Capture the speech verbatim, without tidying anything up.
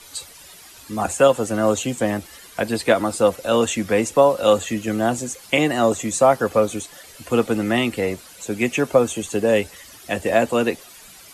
myself as an L S U fan, I just got myself L S U baseball, L S U gymnastics, and L S U soccer posters to put up in the man cave. So get your posters today at the Athletic